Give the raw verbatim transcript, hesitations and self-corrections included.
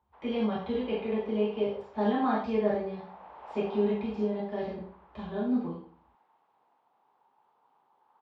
ത്തിലെ മറ്റൊരു കെട്ടിടത്തിലേക്ക് സ്ഥലം മാറ്റിയതറിഞ്ഞ് സെക്യൂരിറ്റി ജീവനക്കാരൻ തളർന്നുപോയി.